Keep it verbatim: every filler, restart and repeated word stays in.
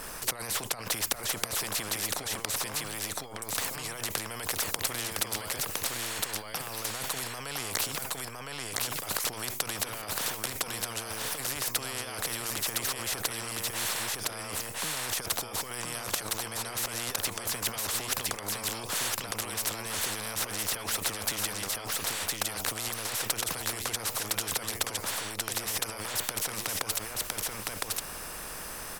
strane sú tam tí starší pacienti v riziku, pacienti v riziku obrovské. My ich radi príjmeme, keď sa potvrdí, že to zlé, keď sa potvrdí, že to zlé. Ale na COVID máme lieky, na COVID máme lieky. Paxlovid, ktorý teda, ktorý tam, že existuje a keď urobíte rýchlo vyšetrenie, urobíte rýchlo vyšetrenie na začiatku ochorenia, čo ho vieme nasadiť a tí pacienti majú slušnú prognozu. Na druhej strane, keď ho nenasadíte a už to trvá týždeň, a už to trvá týždeň. Ako vidíme zase to, čo sme videli počas covidu, že tam je to covidu už desať a viac percentné, viac percentné